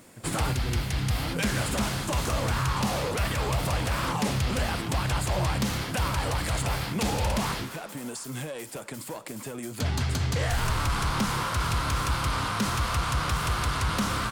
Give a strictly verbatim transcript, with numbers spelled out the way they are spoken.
Happiness and hate, I can fucking tell you that. Yeah!